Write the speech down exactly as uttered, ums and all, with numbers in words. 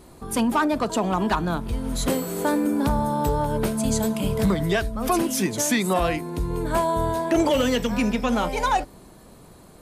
剩翻一個仲諗緊啊！明日婚前示愛，咁過兩日仲結唔結婚啊？